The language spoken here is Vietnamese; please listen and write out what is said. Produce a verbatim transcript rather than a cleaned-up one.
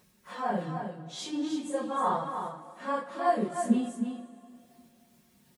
Home. She needs a bath. Her clothes need me.